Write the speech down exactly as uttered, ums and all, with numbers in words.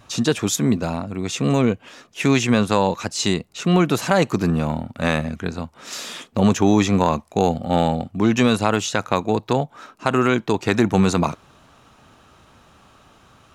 진짜 좋습니다. 그리고 식물 키우시면서 같이 식물도 살아있거든요. 예, 그래서 너무 좋으신 것 같고, 어, 물 주면서 하루 시작하고 또 하루를 또 개들 보면서 막